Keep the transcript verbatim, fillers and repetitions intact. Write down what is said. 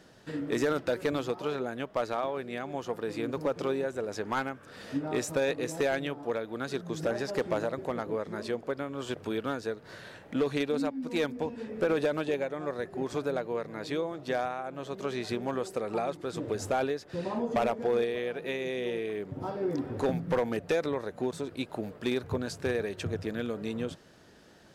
Es de anotar que nosotros el año pasado veníamos ofreciendo cuatro días de la semana. Este, este año, por algunas circunstancias que pasaron con la gobernación, pues no nos pudieron hacer los giros a tiempo, pero ya nos llegaron los recursos de la gobernación, ya nosotros hicimos los traslados presupuestales para poder eh, comprometer los recursos y cumplir con este derecho que tienen los niños.